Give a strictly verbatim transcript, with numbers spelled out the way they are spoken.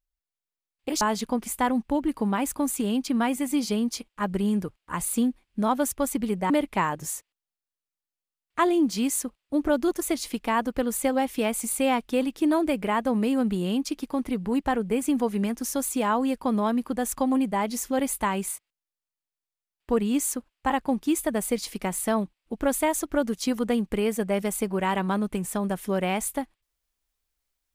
É capaz de conquistar um público mais consciente e mais exigente, abrindo, assim, novas possibilidades de mercados. Além disso, um produto certificado pelo selo F S C é aquele que não degrada o meio ambiente e que contribui para o desenvolvimento social e econômico das comunidades florestais. Por isso, para a conquista da certificação, o processo produtivo da empresa deve assegurar a manutenção da floresta,